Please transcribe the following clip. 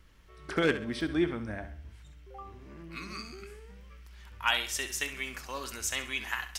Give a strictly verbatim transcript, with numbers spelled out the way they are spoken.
Good, we should leave him there. Mm. I say the same green clothes and the same green hat.